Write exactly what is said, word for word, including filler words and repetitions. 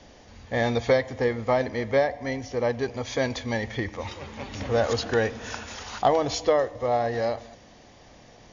And the fact that they've invited me back means that I didn't offend too many people. So that was great. I want to start by uh,